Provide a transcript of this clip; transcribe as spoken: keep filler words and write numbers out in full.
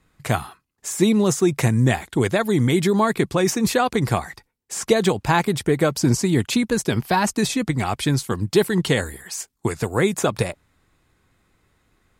Seamlessly connect with every major marketplace and shopping cart. Schedule package pickups and see your cheapest and fastest shipping options from different carriers with rates up to